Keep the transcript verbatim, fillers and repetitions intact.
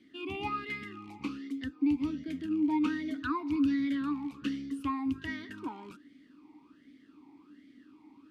अपने घर को तुम बना लो आज न्यारा।